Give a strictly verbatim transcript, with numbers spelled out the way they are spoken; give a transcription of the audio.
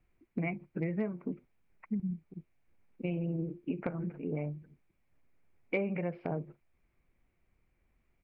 né? Por exemplo. E, e pronto, e é, é engraçado.